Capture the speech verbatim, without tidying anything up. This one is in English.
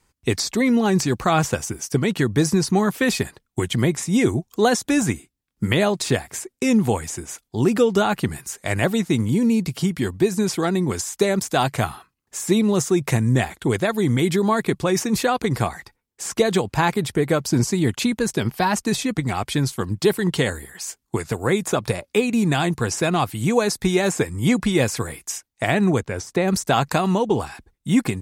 It streamlines your processes to make your business more efficient, which makes you less busy. Mail checks, invoices, legal documents, and everything you need to keep your business running with Stamps dot com. Seamlessly connect with every major marketplace and shopping cart. Schedule package pickups and see your cheapest and fastest shipping options from different carriers, with rates up to eighty-nine percent off U S P S and U P S rates. And with the Stamps dot com mobile app, you can